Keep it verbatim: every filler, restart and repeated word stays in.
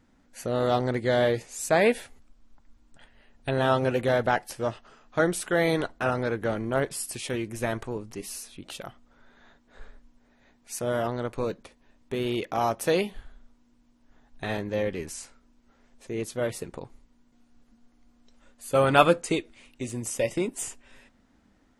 So I'm going to go save, and now I'm going to go back to the home screen, and I'm going to go on notes to show you an example of this feature. So I'm going to put B R T, and there it is. See, it's very simple. So another tip is in settings.